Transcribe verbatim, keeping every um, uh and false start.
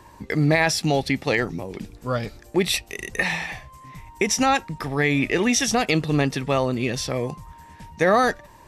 mass multiplayer mode. Right. Which, it's not great. At least it's not implemented well in E S O. There aren't